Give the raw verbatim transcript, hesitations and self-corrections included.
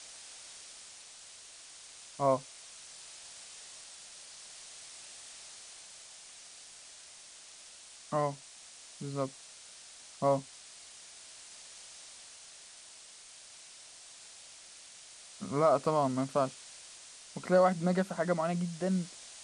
اه. اه بالظبط. اه. لا طبعا ما ينفعش. وتلاقي واحد نجح في حاجة معينة جدا